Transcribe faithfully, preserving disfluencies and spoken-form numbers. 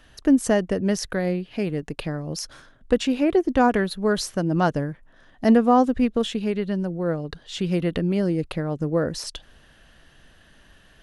It's been said that Miss Grey hated the Carrolls, but she hated the daughters worse than the mother, and of all the people she hated in the world, she hated Amelia Carroll the worst.